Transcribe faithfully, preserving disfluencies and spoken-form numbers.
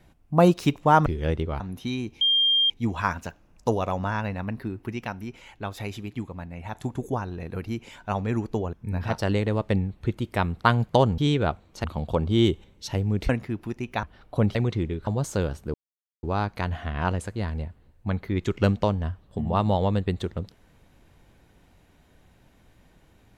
ไม่คิดว่ามันถือเลยดีกว่าที่อยู่ห่างจากตัวเรามากเลยนะมันคือพฤติกรรมที่เราใช้ชีวิตอยู่กับมันในแทบทุกๆวันเลยโดยที่เราไม่รู้ตัวนะครับจะเรียกได้ว่าเป็นพฤติกรรมตั้งต้นที่แบบของคนที่ใช้มือถือมันคือพฤติกรรมคนใช้มือถือหรือคำว่า search หรือว่าการหาอะไรสักอย่างเนี่ยมันคือจุดเริ่มต้นนะผมว่ามองว่ามันเป็นจุดเริ่ม